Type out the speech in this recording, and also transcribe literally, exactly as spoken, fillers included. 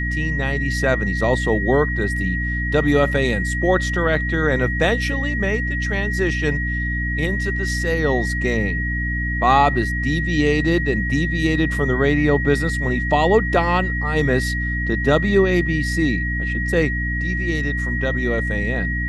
nineteen ninety-seven. He's also worked as the W F A N sports director and eventually made the transition into the sales game. Bob has deviated and deviated from the radio business when he followed Don Imus to W A B C. I should say deviated from W F A N.